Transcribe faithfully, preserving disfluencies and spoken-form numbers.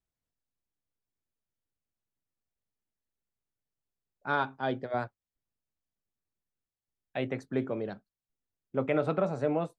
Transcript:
Ah, ahí te va, ahí te explico, mira. Lo que nosotros hacemos